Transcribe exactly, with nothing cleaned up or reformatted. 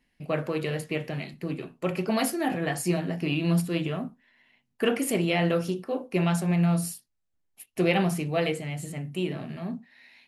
cuerpo y yo despierto en el tuyo. Porque como es una relación la que vivimos tú y yo, creo que sería lógico que más o menos estuviéramos iguales en ese sentido, ¿no?